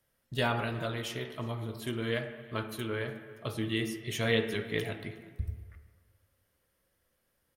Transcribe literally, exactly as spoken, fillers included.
Gyám rendelését a magzat szülője, nagyszülője, az ügyész és a jegyző kérheti.